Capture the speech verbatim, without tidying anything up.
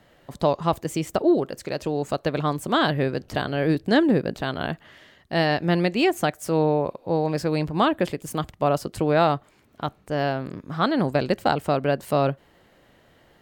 haft det sista ordet skulle jag tro, för att det är väl han som är huvudtränare, utnämnd huvudtränare. Eh, men med det sagt så, och om vi ska gå in på Marcus lite snabbt bara, så tror jag att eh, han är nog väldigt väl förberedd för